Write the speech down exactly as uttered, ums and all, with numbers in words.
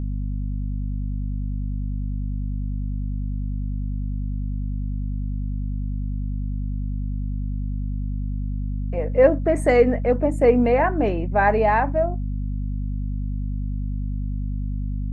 Eu pensei, eu pensei em meio a meio, variável